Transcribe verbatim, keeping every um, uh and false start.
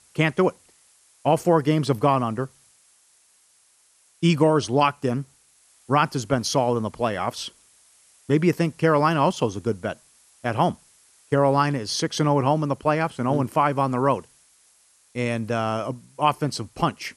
Can't do it. All four games have gone under. Igor's locked in. Ronta's been solid in the playoffs. Maybe you think Carolina also is a good bet at home. Carolina is six and oh at home in the playoffs and oh and five on the road. And uh, offensive punch